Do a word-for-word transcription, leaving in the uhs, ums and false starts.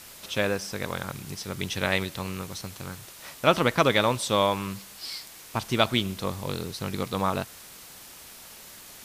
Mercedes, che poi ha iniziato a vincere Hamilton costantemente. Tra l'altro peccato che Alonso mh, partiva quinto, se non ricordo male.